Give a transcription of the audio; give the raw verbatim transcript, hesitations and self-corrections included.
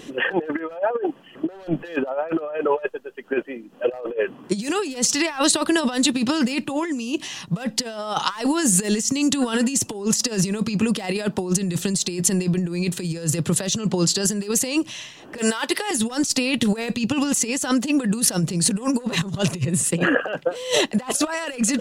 I mean, no one says, I know, I know, I said the secrecy around it. You know, yesterday I was talking to a bunch of people, they told me, but uh, I was listening to one of these pollsters, you know, people who carry out polls in different states, and they've been doing it for years. They're professional pollsters, and they were saying, Karnataka is one state where people will say something but do something, so don't go by what they're saying. That's why our exit